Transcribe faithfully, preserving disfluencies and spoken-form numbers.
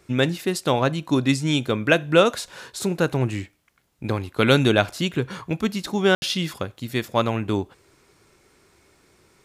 manifestants radicaux désignés comme Black Blocs sont attendus. Dans les colonnes de l'article, on peut y trouver un chiffre qui fait froid dans le dos.